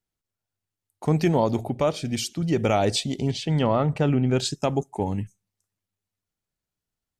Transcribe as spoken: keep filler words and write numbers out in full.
Continuò ad occuparsi di studi ebraici e insegnò anche all'Università Bocconi.